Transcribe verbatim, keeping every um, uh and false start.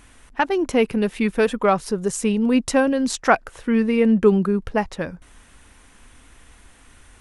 Having taken a few photographs of the scene, we turn and struck through the Ndungu Plateau.